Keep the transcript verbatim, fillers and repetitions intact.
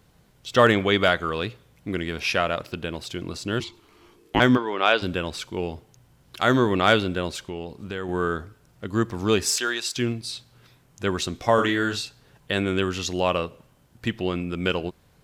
starting way back early. I'm going to give a shout out to the dental student listeners. I remember when I was in dental school, I remember when I was in dental school, there were a group of really serious students. There were some partiers, and then there was just a lot of people in the middle.